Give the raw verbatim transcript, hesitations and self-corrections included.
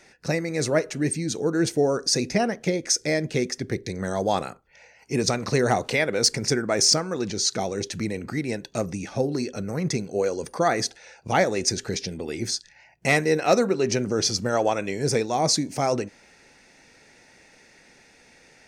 claiming his right to refuse orders for satanic cakes and cakes depicting marijuana. It is unclear how cannabis, considered by some religious scholars to be an ingredient of the holy anointing oil of Christ, violates his Christian beliefs. And in other religion versus marijuana news, a lawsuit filed in